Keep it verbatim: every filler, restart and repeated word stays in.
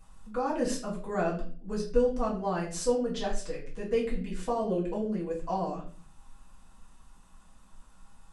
Goddess of Grub was built on lines so majestic that they could be followed only with awe.